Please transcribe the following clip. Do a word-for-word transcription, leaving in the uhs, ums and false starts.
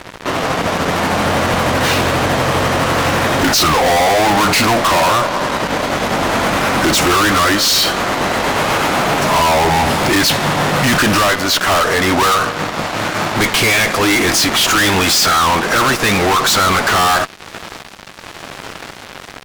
It's an all-original car. It's very nice. Um, it's, you can drive this car anywhere. Mechanically, it's extremely sound. Everything works on the car.